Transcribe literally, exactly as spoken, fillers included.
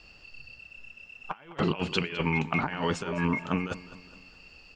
I would love to meet him and hang out with him, and